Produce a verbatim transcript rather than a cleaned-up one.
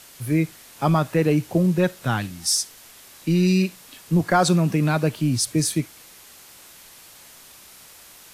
ver a matéria aí com detalhes. E, no caso, não tem nada aqui especificado